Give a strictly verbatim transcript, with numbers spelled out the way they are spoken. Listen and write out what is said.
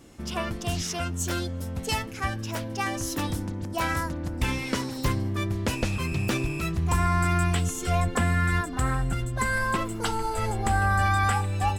成真神奇，健康成长需要你。感谢妈妈保护我，